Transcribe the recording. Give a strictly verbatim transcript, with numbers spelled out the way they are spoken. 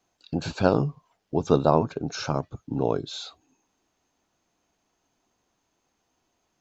and fell with a loud and sharp noise.